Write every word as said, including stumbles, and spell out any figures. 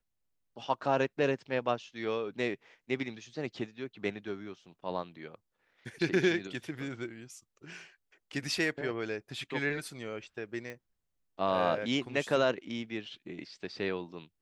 Bu hakaretler etmeye başlıyor. Ne ne bileyim, düşünsene, kedi diyor ki beni dövüyorsun falan diyor. İşte işini Kedi beni dövüyorsun. dövüyorsun. Kedi şey yapıyor Evet. böyle. Çok Teşekkürlerini sunuyor işte beni Aa, e, iyi, ne konuştur. kadar iyi bir e, işte şey oldun.